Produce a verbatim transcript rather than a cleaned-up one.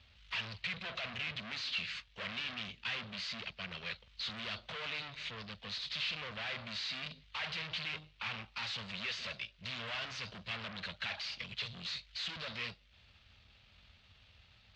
And people can read mischief. Kwa nini I B C hapana weko? So we are calling for the constitution of I B C urgently and as of yesterday. Ndio waanze kupanga mikakati ya uchaguzi so that the